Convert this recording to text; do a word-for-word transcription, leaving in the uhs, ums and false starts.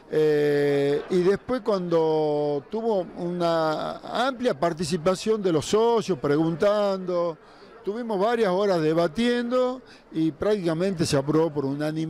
Eh, y después cuando tuvo una amplia participación de los socios, preguntando, tuvimos varias horas debatiendo y prácticamente se aprobó por unanimidad.